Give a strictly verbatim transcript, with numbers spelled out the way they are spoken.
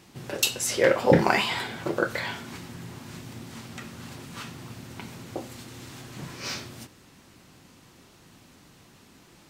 put this here to hold my work.